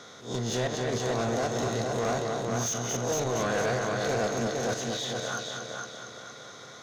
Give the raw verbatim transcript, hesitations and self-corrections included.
In genere i comandanti dei quark non sottopongono ai re qualche rapidità fissa.